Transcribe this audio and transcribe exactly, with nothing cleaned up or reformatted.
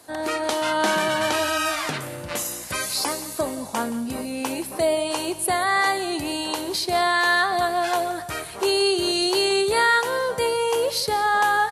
山风黄雨飞在云霞，一样的沙